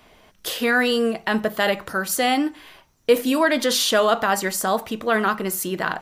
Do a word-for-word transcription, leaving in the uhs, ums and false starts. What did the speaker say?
caring, empathetic person, if you were to just show up as yourself, people are not going to see that.